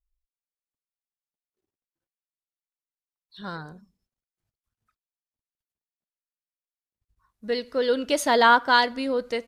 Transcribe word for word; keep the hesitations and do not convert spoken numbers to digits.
हाँ, बिल्कुल उनके सलाहकार भी होते